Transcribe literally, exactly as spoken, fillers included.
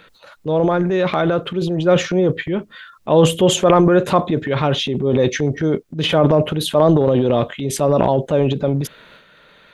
Normalde hala turizmciler şunu yapıyor. Ağustos falan böyle tap yapıyor her şeyi böyle. Çünkü dışarıdan turist falan da ona göre akıyor. İnsanlar altı ay önceden bir